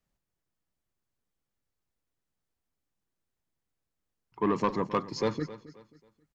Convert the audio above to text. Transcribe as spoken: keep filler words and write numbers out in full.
كل فترة بتقعد تسافر؟